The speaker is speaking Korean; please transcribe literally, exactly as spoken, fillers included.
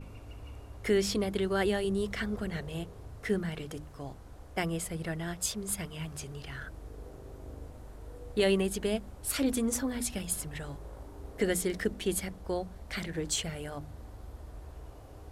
그 신하들과 여인이 강권하매 그 말을 듣고 땅에서 일어나 침상에 앉으니라. 여인의 집에 살진 송아지가 있으므로 그것을 급히 잡고 가루를 취하여